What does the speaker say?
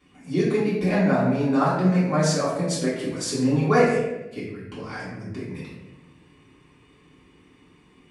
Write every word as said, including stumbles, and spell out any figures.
You can depend on me not to make myself conspicuous in any way, Kate replied with dignity.